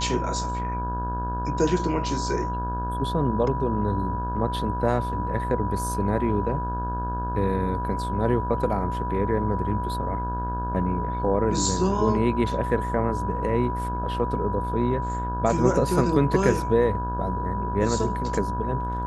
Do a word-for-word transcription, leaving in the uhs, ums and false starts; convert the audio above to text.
للاسف يعني. انت شفت الماتش ازاي؟ خصوصا برضو ان الماتش انتهى في الاخر بالسيناريو ده. آه، كان سيناريو قاتل على مشجعي ريال مدريد بصراحة. يعني حوار ال- الجون يجي في بالظبط. اخر خمس دقايق في الاشواط الاضافية، في بعد ما انت الوقت اصلا بدل كنت الضايع. كسبان، بعد يعني ريال مدريد كان بالظبط. كسبان